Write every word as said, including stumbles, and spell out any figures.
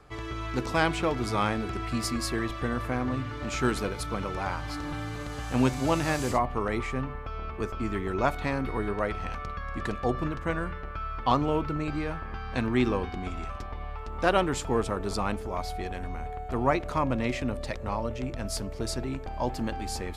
The clamshell design of the P C series printer family ensures that it's going to last. And with one-handed operation, with either your left hand or your right hand, you can open the printer, unload the media, and reload the media. That underscores our design philosophy at Intermec. The right combination of technology and simplicity ultimately saves